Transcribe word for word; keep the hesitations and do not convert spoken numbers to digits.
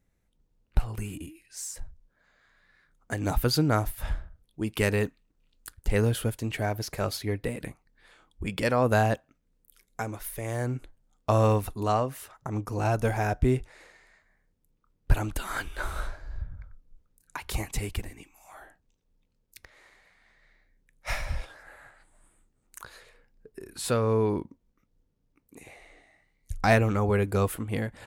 Please. Enough is enough. We get it. Taylor Swift and Travis Kelce are dating. We get all that. I'm a fan of love. I'm glad they're happy. But I'm done. I can't take it anymore. So, I don't know where to go from here.